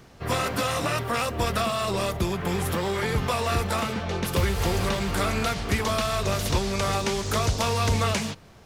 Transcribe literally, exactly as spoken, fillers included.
Подала, пропадала, тут устроив балаган. Стойку громко напевала, словно лодка по волнам.